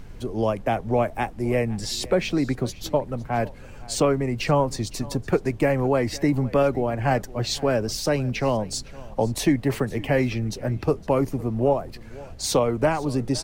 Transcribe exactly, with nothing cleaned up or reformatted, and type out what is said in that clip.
like that right at the end, especially because Tottenham had so many chances to, to put the game away. Steven Bergwijn had, I swear, the same chance on two different occasions and put both of them wide. So that was a dis-